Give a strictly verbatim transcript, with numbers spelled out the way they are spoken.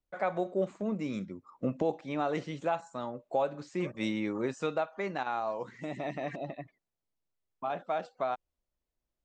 acabou confundindo um pouquinho a legislação, Código Civil. Eu sou da penal, mas faz parte.